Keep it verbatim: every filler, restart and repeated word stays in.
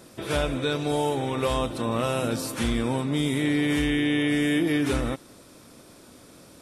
خد مولا تو هستی امیدم.